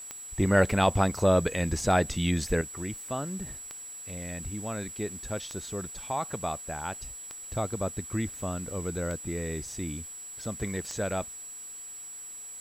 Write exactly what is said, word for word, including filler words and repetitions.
the American Alpine Club and decide to use their grief fund. And he wanted to get in touch to sort of talk about that, talk about the grief fund over there at the A A C, something they've set up